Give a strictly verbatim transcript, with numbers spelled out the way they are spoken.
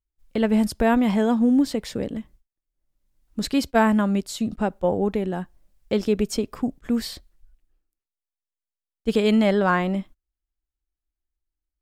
Eller vil han spørge, om jeg hader homoseksuelle? Måske spørger han om mit syn på abort eller L G B T Q plus. Det kan ende alle vegne.